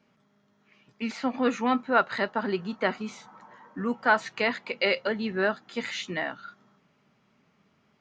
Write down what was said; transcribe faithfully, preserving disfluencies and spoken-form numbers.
Ils sont rejoints peu après par les guitaristes Lukas Kerk et Oliver Kirchner.